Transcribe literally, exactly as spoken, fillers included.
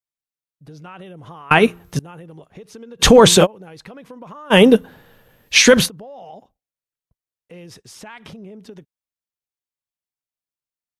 Does not hit him high. Does not hit him low. Hits him in the torso. Now he's coming from behind. Strips the ball. Is sacking him to the